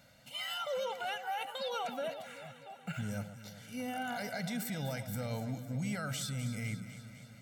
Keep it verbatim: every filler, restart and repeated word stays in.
A little bit, right? A little bit. Yeah. Yeah. I, I do feel like, though, we are seeing a